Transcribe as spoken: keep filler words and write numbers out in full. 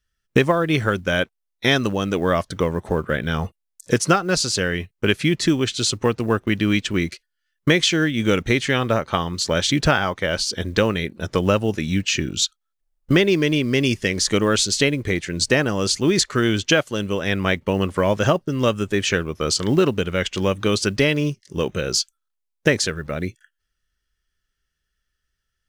They've already heard that, and the one that we're off to go record right now. It's not necessary, but if you too wish to support the work we do each week, make sure you go to patreon.com slash Utah Outcasts and donate at the level that you choose. Many, many, many thanks go to our sustaining patrons, Dan Ellis, Luis Cruz, Jeff Linville, and Mike Bowman for all the help and love that they've shared with us, and a little bit of extra love goes to Danny Lopez. Thanks, everybody.